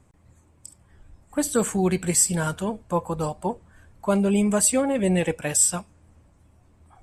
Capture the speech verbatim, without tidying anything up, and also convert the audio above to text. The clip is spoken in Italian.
Questo fu ripristinato poco dopo, quando l'invasione venne repressa.